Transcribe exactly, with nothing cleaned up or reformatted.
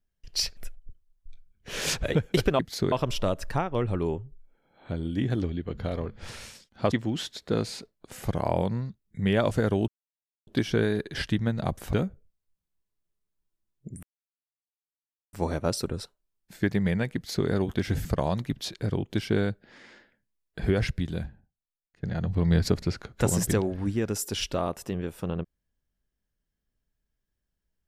Ich bin auch, auch am Start. Carol, hallo. Halli, hallo, lieber Carol. Hast du gewusst, dass Frauen mehr auf erotische Stimmen abfahren? Woher weißt du das? Für die Männer gibt es so erotische, Frauen gibt es erotische Hörspiele. Keine Ahnung, warum ich jetzt auf das gekommen bin. Das ist der weirdeste Start, den wir von einem